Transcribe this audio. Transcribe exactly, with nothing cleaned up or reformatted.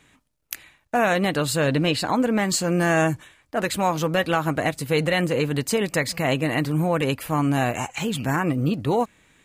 Uh, net als uh, de meeste andere mensen, uh, dat ik 's morgens op bed lag en bij R T V Drenthe even de teletext kijken. En toen hoorde ik van, uh, hij is banen niet door.